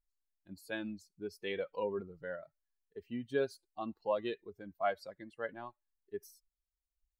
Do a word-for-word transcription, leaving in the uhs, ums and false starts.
and sends this data over to the Vera. If you just unplug it within five seconds right now, it's